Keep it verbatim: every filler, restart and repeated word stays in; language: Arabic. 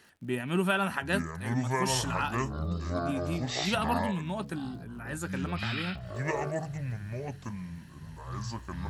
بيعملوا فعلا حاجات ما تخش العقل. دي دي دي بقى برضو من النقط اللي عايز اكلمك عليها دي بقى برضو من النقط اللي عايز اكلمك